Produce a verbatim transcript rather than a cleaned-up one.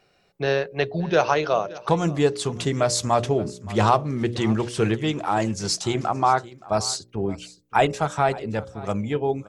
Eine, eine gute Heirat. Kommen wir zum Thema Smart Home. Wir haben mit dem Luxor Living ein System am Markt, was durch Einfachheit in der Programmierung